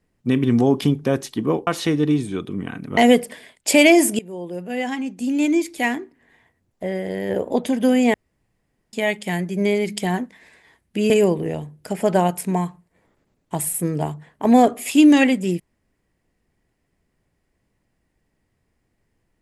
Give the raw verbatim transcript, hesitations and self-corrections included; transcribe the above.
Ne bileyim Walking Dead gibi o tarz şeyleri izliyordum yani ben. Evet, çerez gibi oluyor. Böyle hani dinlenirken, e, oturduğun yer yerken, dinlenirken bir şey oluyor. Kafa dağıtma aslında. Ama film öyle değil.